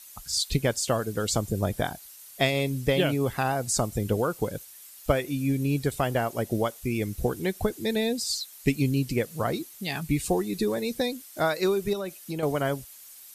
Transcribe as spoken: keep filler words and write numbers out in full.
to get started or something like that. And then yeah. you have something to work with. But you need to find out like what the important equipment is that you need to get right yeah. before you do anything. Uh, it would be like, you know, when I